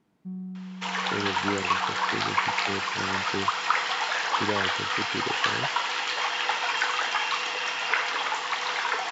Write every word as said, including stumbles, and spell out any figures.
todos los días esas cosas y poder realmente mirar hacia el futuro, ¿sabes?